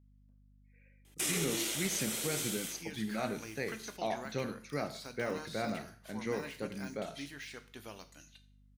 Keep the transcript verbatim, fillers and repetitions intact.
The most recent presidents of the United States are Donald Trump, Barack Obama, and George W. Bush. Leadership Development.